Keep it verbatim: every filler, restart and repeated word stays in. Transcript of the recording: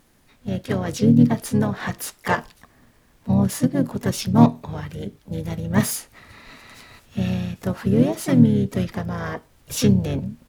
えー、今日はじゅうにがつのはつか、もうすぐ今年も終わりになります。えーと、冬休みというかまあ新年